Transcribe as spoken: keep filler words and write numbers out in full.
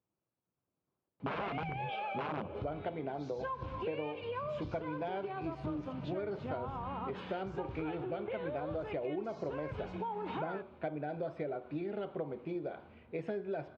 Van caminando, pero su caminar y sus fuerzas están porque ellos van caminando hacia una promesa, van caminando hacia la tierra prometida. Esa es la